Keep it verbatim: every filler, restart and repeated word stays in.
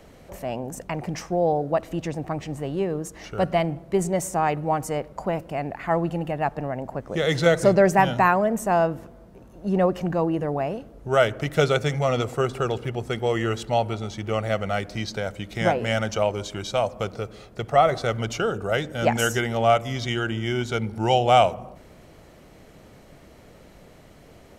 things and control what features and functions they use, sure. but then business side wants it quick, and how are we going to get it up and running quickly? Yeah, exactly. So there's that yeah. balance of, you know, it can go either way. Right, because I think one of the first hurdles, people think, well, you're a small business, you don't have an I T staff, you can't right. manage all this yourself, but the, the products have matured, right? And yes. they're getting a lot easier to use and roll out.